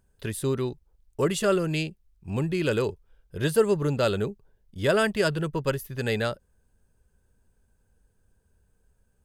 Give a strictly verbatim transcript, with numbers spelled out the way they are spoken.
త్రిశూరు, ఒడిశాలోని ముండిలలో రిజర్వు బృందాలను ఎలాంటి అదనపు పరిస్థితినైనా